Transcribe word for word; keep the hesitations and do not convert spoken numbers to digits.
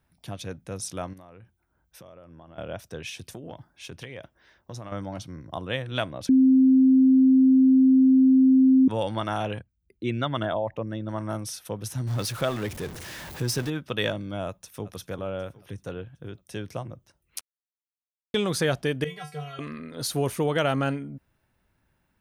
kanske inte ens lämnar förrän man är efter tjugotvå, tjugotre. Och sen har vi många som aldrig lämnar. Vad man är innan man är arton, innan man ens får bestämma sig själv riktigt. Hur ser du på det med att fotbollsspelare flyttar ut till utlandet? Jag skulle nog säga att det, det är en ganska svår fråga där, men